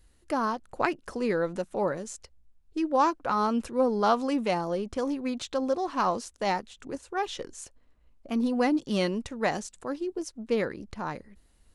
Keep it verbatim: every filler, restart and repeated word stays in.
got quite clear of the forest, he walked on through a lovely valley till he reached a little house thatched with rushes, and he went in to rest for he was very tired.